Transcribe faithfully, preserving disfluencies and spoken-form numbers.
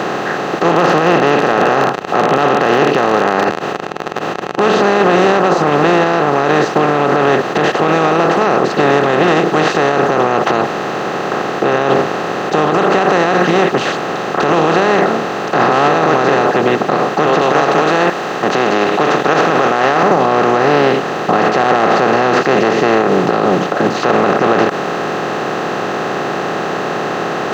तो बस वही देख रहा था। अपना बताइए क्या हो रहा है? कुछ नहीं भैया, बस हम भी यार हमारे स्कूल में मतलब एक टेस्ट होने वाला था, उसके लिए मैं भी एक क्विज तैयार कर रहा था यार। तो मतलब क्या तैयार किए कुछ? चलो हो जाए। हाँ हमारे यहाँ पे भी कुछ बात हो जाए। जी जी कुछ प्रश्न बनाया हूँ और वही चार ऑप्शन है उसके जैसे सब मतलब